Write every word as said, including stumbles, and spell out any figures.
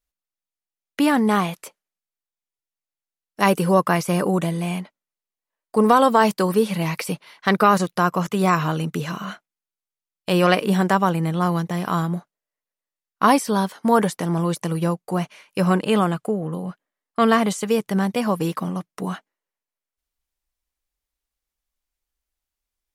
Pian näet. Äiti huokaisee uudelleen. Kun valo vaihtuu vihreäksi, hän kaasuttaa kohti jäähallin pihaa. Ei ole ihan tavallinen lauantai-aamu. Ice Love, muodostelmaluistelujoukkue, johon Ilona kuuluu, on lähdössä viettämään tehoviikonloppua.